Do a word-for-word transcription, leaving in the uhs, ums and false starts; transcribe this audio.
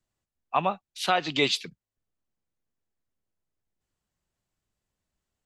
Ama sadece geçtim.